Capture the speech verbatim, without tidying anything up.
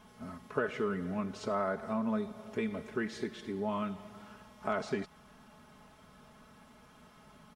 uh, pressuring one side only, FEMA three sixty-one, I C